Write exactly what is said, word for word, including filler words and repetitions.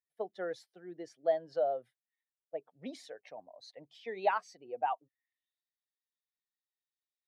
filters through this lens of like research almost and curiosity about